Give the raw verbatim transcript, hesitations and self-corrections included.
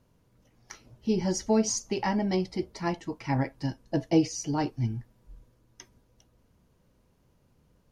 He has voiced the animated title character of Ace Lightning.